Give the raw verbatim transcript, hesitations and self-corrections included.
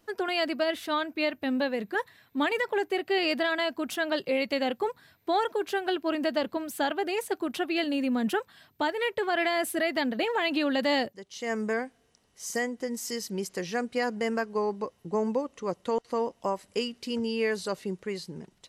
துணை அதிபர் Shawn pier பெம்பவிற்கு மனித குலத்திற்கு எதிரான குற்றங்கள் இழைத்ததற்கும் போர்க்குற்றங்கள் புரிந்ததற்கும் சர்வதேச குற்றவியல் நீதிமன்றம் பதினெட்டு வருட சிறை தண்டனை வழங்கியுள்ளது. The chamber sentences Mister Jean-Pierre Bemba Gombo to a total of eighteen years of imprisonment.